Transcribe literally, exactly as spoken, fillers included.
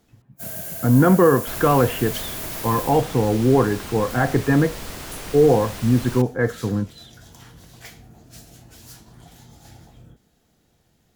A number of scholarships are also awarded for academic or musical excellence.